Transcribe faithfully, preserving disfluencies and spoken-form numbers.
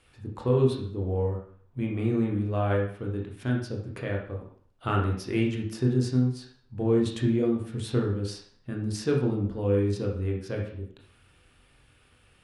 To the close of the war, we mainly relied for the defense of the capital on its aged citizens, boys too young for service, and the civil employees of the executive.